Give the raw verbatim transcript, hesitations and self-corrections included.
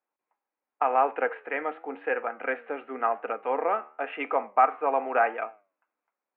A l'altre extrem es conserven restes d'una altra torre, així com parts de la muralla.